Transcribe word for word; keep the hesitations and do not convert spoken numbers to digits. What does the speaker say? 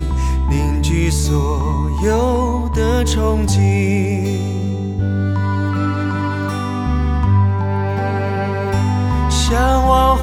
凝聚所有的憧憬，向往